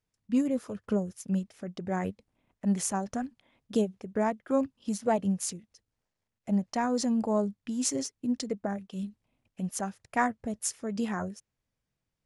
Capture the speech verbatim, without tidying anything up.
beautiful clothes made for the bride, and the Sultan gave the bridegroom his wedding suit, and a thousand gold pieces into the bargain, and soft carpets for the house.